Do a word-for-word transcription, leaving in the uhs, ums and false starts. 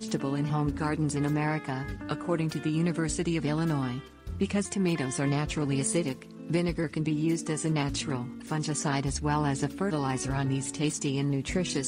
vegetable in home gardens in America, according to the University of Illinois. Because tomatoes are naturally acidic, vinegar can be used as a natural fungicide as well as a fertilizer on these tasty and nutritious